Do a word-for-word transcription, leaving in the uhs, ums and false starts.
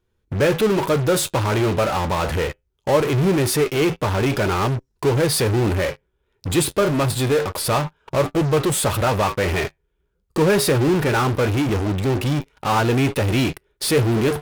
बैतुल मुक़द्दस पहाड़ियों पर आबाद है और इन्हीं में से एक पहाड़ी का नाम कोहे सेहून है, जिस पर मस्जिद अक्सा और कुब्बतुस सखरा वाक़े हैं। कोहे सेहून के नाम पर ही यहूदियों की आलमी तहरीक सेहूनियत